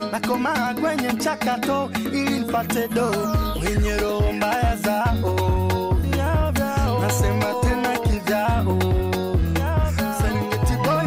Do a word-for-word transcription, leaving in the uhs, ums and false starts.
na koma kwenye mchakato ili nipate do wenye roho mbaya zao nasema tena kijao